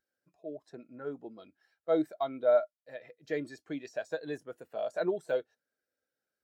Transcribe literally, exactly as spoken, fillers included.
important noblemen, both under uh, James's predecessor, Elizabeth the First, and also